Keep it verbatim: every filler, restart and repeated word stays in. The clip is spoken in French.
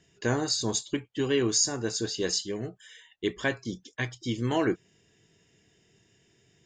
Certains sont structurés au sein d'associations et pratiquent activement le